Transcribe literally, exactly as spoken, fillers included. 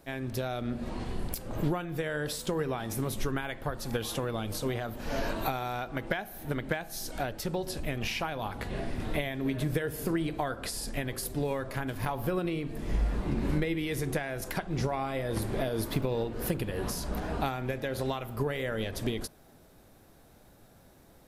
and um, run their storylines, the most dramatic parts of their storylines. So we have uh, Macbeth, the Macbeths, uh, Tybalt, and Shylock, and we do their three arcs and explore kind of how villainy maybe isn't as cut and dry as as people think it is. Um, that there's a lot of gray area to be explored.